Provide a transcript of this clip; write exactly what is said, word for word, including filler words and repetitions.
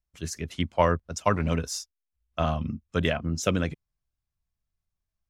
just a key part that's hard to notice. Um, but yeah, something like